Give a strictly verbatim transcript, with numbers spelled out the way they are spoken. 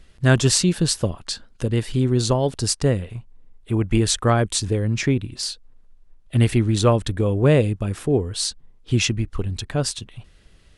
Now Josephus thought that if he resolved to stay, it would be ascribed to their entreaties, and if he resolved to go away by force, he should be put into custody.